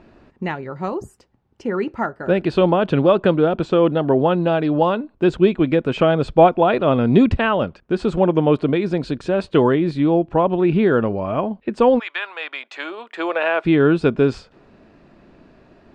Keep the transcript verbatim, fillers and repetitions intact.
Now your host, Terry Parker. Thank you so much, and welcome to episode number one ninety-one. This week we get to shine the spotlight on a new talent. This is one of the most amazing success stories you'll probably hear in a while. It's only been maybe two, two and a half years that this